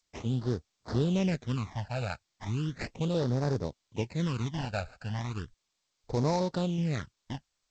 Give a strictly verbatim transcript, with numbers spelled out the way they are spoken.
キング、じゅうななこの母は、唯一このエメラルド、ごこのルビーが含まれる。この王冠には、